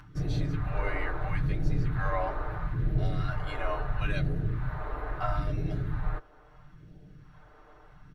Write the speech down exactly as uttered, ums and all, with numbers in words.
Since she's a boy or a boy thinks he's a girl, uh, you know, whatever. Um,